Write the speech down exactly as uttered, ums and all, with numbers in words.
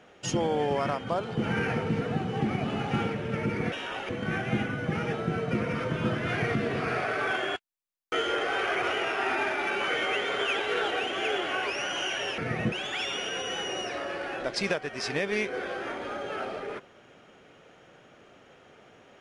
Arambal. Εντάξει, είδατε τι συνέβη.